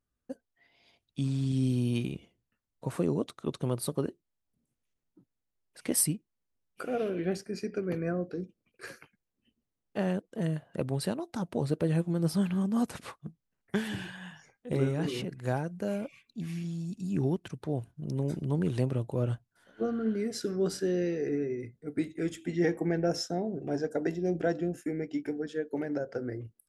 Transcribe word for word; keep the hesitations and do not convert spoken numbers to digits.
E. Qual foi o outro? Outro caminhão de som que eu dei? Esqueci. Cara, eu já esqueci também, nem anotei. É, é, é bom você anotar, pô. Você pede recomendação e não anota, pô. É, a Levo. chegada e, e outro, pô. Não, não me lembro agora. Falando nisso, você. Eu, pe- eu te pedi recomendação, mas eu acabei de lembrar de um filme aqui que eu vou te recomendar também.